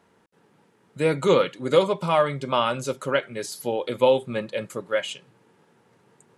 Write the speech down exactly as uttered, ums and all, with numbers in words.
They are good, with overpowering demands of correctness for evolvement and progression.